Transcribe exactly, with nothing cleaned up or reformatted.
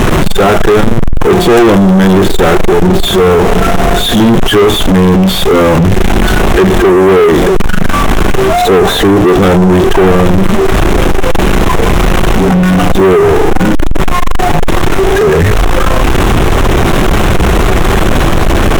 Saturn, it's all on many Saturn, so sleep just means um, it's away, so sleep and then return zero. Okay.